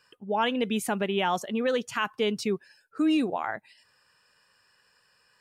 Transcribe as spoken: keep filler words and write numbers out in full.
wanting to be somebody else, and you really tapped into who you are.